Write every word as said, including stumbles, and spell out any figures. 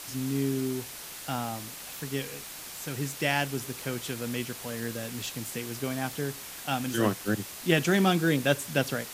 new, um, I forget. So his dad was the coach of a major player that Michigan State was going after. Um, and Draymond like, Green. Yeah, Draymond Green. That's that's right.